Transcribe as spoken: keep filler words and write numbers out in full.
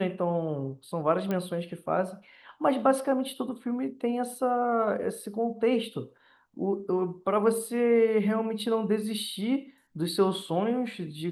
então são várias dimensões que fazem, mas basicamente todo filme tem essa, esse contexto. O, para você realmente não desistir dos seus sonhos, de